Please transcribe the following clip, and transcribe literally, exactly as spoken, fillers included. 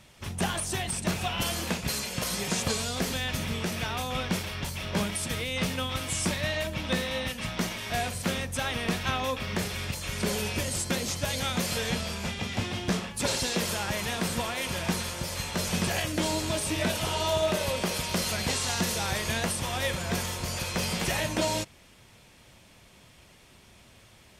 Das ist der Fall. Wir stürmen hinaus und drehen uns im Wind. Öffne deine Augen, du bist nicht länger blind. Töte deine Freunde, denn du musst hier raus. Vergiss all deine Träume, denn du